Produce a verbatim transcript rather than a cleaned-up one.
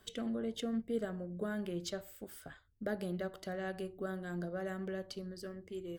Ekitongole ky'omupiira mu ggwanga ekya FUFA bagenda kutalaaga eggwanga nga balambula ttiimu z'omupiira